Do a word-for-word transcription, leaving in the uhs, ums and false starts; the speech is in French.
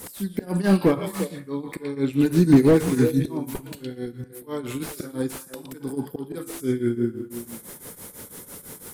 super bien, quoi. Donc, euh, je me dis, mais ouais, c'est évident. Donc, euh, des fois, juste essayer de reproduire, c'est.